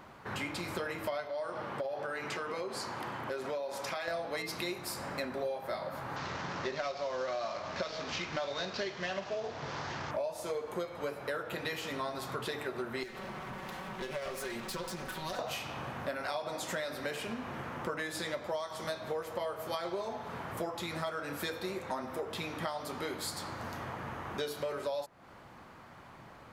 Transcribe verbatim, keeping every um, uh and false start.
G T thirty-five R ball bearing turbos, as well as tie-out wastegates and blow-off valve. It has our uh, custom sheet metal intake manifold, also equipped with air conditioning on this particular vehicle. It has a Tilton clutch and an Albins transmission, producing approximate horsepower flywheel, fourteen fifty on fourteen pounds of boost. This motor is also